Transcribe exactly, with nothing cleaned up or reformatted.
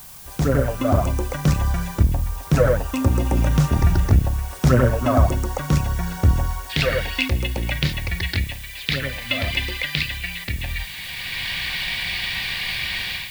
Spread it now. Spread. Spread it now. Spread. Spread it now.